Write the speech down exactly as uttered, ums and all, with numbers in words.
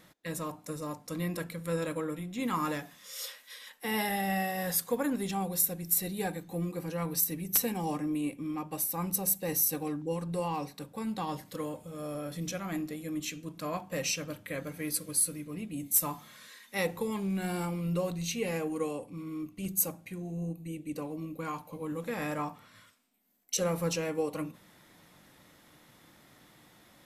Esatto, esatto, niente a che vedere con l'originale. E scoprendo, diciamo, questa pizzeria che comunque faceva queste pizze enormi, mh, abbastanza spesse, col bordo alto e quant'altro, eh, sinceramente io mi ci buttavo a pesce perché preferisco questo tipo di pizza. E con eh, un dodici euro, mh, pizza più bibita, comunque acqua, quello che era, ce la facevo tranquillamente.